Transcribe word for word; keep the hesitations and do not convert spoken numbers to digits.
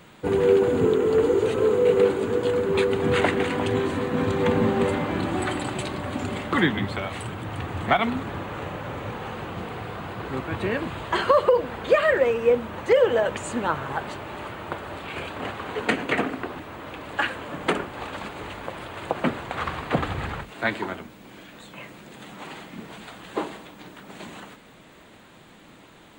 Good evening, sir. Madam? Rupert in? Oh, Gary, you do look smart. Thank you, madam.